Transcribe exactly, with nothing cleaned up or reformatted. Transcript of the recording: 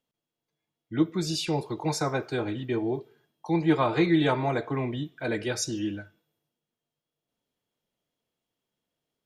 L'opposition entre conservateurs et libéraux conduira régulièrement la Colombie à la guerre civile.